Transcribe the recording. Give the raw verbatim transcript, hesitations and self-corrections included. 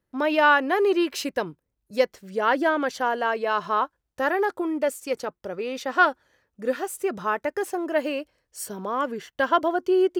मया न निरीक्षितं यत् व्यायामशालायाः तरणकुण्डस्य च प्रवेशः गृहस्य भाटकसङ्ग्रहे समाविष्टः भवति इति।